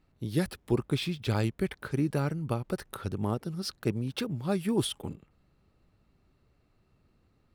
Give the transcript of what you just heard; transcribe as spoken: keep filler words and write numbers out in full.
یتھ پرکشش جایہ پیٹھ خریدارن باپت خدماتن ہنٛز کمی چھ مایوس کن۔